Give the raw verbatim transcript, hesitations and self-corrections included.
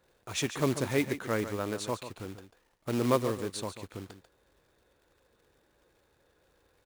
I should come to hate the cradle and its occupant, and the mother of its occupant.